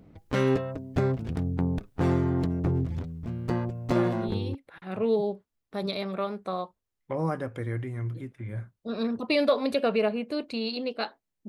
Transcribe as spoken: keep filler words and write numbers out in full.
Jadi baru banyak yang rontok. Oh, ada periodenya begitu ya. Mm-mm. Tapi untuk mencegah birahi itu di ini Kak,